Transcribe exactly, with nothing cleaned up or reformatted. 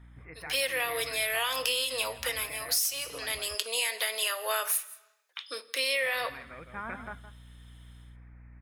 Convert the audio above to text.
Mpira wenye rangi nyeupe na nyeusi unaning'inia ndani ya wavu. Mpira